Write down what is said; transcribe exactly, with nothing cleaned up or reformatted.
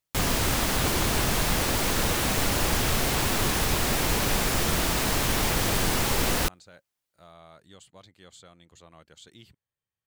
Se, ää, jos, varsinkin jos se on niin kuin sanoit, jos se ihminen